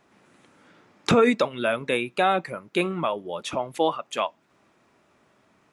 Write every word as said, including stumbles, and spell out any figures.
推動兩地加強經貿和創科合作